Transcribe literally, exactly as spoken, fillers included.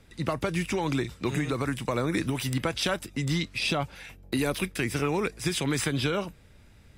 il parle pas du tout anglais. Donc mmh. lui, il doit pas du tout parler anglais. Donc il dit pas chat, il dit chat. Et il y a un truc très, très drôle, c'est sur Messenger.